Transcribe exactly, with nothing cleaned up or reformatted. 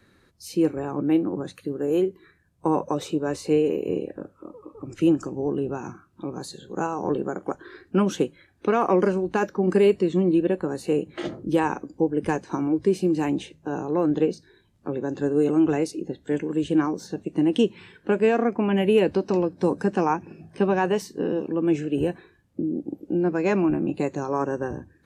si realment ho va escriure ell o, o si va ser, en fi, que algú li va, el va assessorar o li va arreglar. No ho sé, però el resultat concret és un llibre que va ser ja publicat fa moltíssims anys a Londres, li van traduir a l'anglès i després l'original s'ha fet aquí. Però que jo recomanaria a tot el lector català que a vegades, eh, la majoria, naveguem una miqueta a l'hora de,